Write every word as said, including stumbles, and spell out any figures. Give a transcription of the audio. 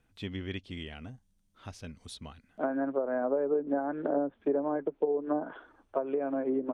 വിവരിക്കുകയാണ് ഹസൻ ഉസ്മാൻ. ഞാൻ പറയാം, അതായത് ഞാൻ സ്ഥിരമായിട്ട് പോകുന്ന പള്ളിയാണ് ഈ